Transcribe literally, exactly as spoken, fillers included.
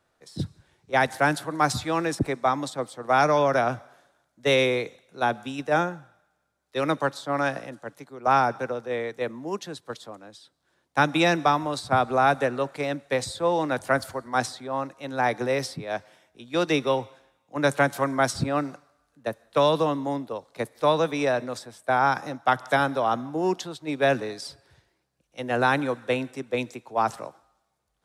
Eso. Y hay transformaciones que vamos a observar ahora de la vida de una persona en particular, pero de, de muchas personas. También vamos a hablar de lo que empezó una transformación en la iglesia. Y yo digo, una transformación de todo el mundo, que todavía nos está impactando a muchos niveles en el año veinte veinticuatro.